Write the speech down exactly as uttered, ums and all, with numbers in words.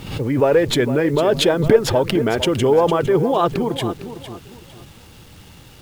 રવિવારે ચેન્નઈમાં champions hockey મેચો જોવા માટે હું આતુર છું.